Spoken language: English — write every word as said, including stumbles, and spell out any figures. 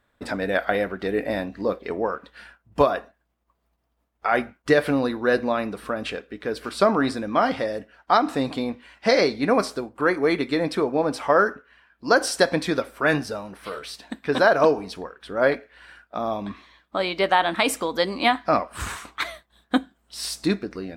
time I ever did it, and look, it worked. But I definitely redlined the friendship because for some reason in my head, I'm thinking, hey, you know what's the great way to get into a woman's heart? Let's step into the friend zone first, because that always works, right? Um, well, you did that in high school, didn't you? Oh, stupidly